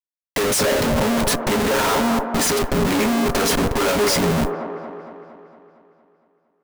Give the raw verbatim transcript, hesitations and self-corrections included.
Der zweite Punkt, den wir haben, ist das Problem, das wir polarisieren.